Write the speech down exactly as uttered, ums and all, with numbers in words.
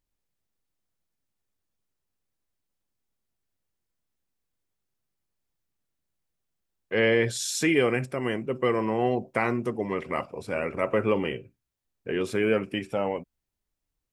Eh, sí, honestamente, pero no tanto como el rap. O sea, el rap es lo mío. Yo soy de artista